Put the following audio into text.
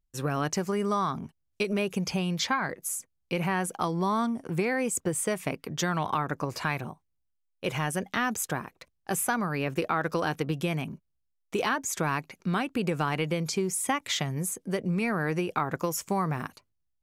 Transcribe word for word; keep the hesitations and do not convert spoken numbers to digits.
is relatively long. It may contain charts. It has a long, very specific journal article title. It has an abstract, a summary of the article at the beginning. The abstract might be divided into sections that mirror the article's format.